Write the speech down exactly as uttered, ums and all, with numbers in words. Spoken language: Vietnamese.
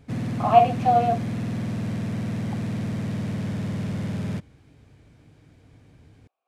Có hay đi chơi không?